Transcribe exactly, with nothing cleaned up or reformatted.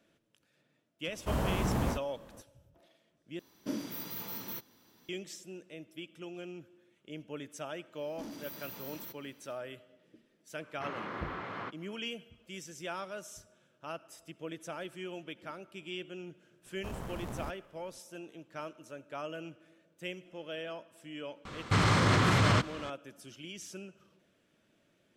Die S V P ist besorgt. Wir die jüngsten Entwicklungen im Polizeikorps der Kantonspolizei Sankt Gallen. Im Juli dieses Jahres hat die Polizeiführung bekannt gegeben, fünf Polizeiposten im Kanton Sankt Gallen temporär für etwa zwei Monate zu schließen.